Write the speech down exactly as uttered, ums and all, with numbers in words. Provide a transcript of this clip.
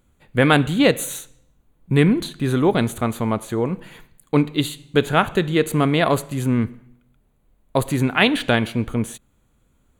Wenn man die jetzt nimmt, diese Lorentz-Transformation, und ich betrachte die jetzt mal mehr aus diesem, aus diesen Einsteinschen Prinzipien,